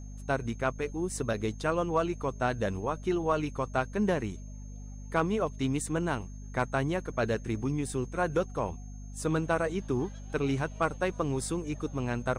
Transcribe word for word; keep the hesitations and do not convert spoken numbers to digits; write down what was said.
daftar di K P U sebagai calon wali kota dan wakil wali kota Kendari. Kami optimis menang, katanya kepada tribun news ultra dot com. Sementara itu, terlihat partai pengusung ikut mengantar